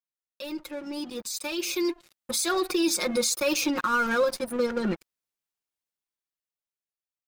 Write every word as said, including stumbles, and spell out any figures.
Intermediate station facilities at the station are relatively limited.